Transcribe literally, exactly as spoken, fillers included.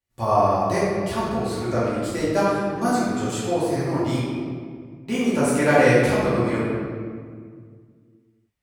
バーでキャンプをするために来ていた同じく女子高生のリン。リンに助けられキャンプの魅力